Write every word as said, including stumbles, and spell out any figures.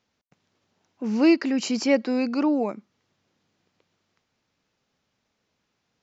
выключить эту игру